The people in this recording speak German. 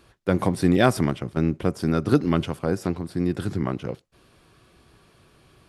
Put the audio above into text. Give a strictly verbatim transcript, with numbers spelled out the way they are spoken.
dann kommst du in die erste Mannschaft. Wenn Platz in der dritten Mannschaft heißt, dann kommst du in die dritte Mannschaft.